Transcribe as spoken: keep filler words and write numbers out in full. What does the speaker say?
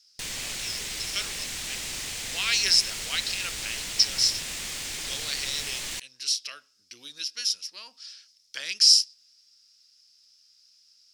federal bank. Why is that? Why can't a bank just go ahead and, and just start doing this business? Well, banks